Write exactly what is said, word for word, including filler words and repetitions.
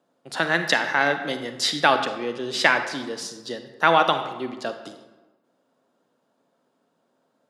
穿山甲它每年七到九月就是夏季的时间，它挖洞频率比较低。